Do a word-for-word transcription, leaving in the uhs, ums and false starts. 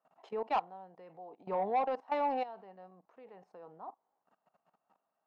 기억이 안 나는데 뭐 영어를 사용해야 되는 프리랜서였나?